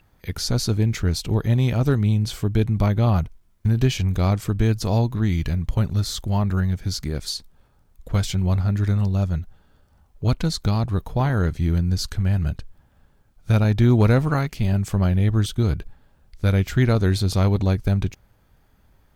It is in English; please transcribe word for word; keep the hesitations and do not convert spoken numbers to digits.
excessive interest, or any other means forbidden by God. In addition, God forbids all greed and pointless squandering of his gifts. Question one hundred eleven. What does God require of you in this commandment? That I do whatever I can for my neighbor's good, that I treat others as I would like them to treat.